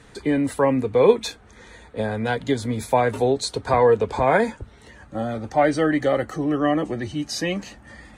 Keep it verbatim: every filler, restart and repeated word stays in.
in from the boat, and that gives me five volts to power the Pi. Uh, the Pi's already got a cooler on it with a heat sink,